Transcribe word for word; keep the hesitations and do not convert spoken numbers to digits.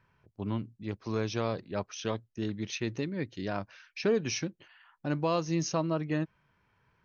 Bunun yapılacağı yapacak diye bir şey demiyor ki. Ya şöyle düşün. Hani bazı insanlar